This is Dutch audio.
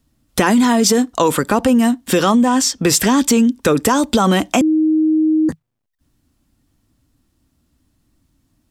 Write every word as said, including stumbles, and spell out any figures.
Tuinhuizen, overkappingen, veranda's, bestrating, totaalplannen en...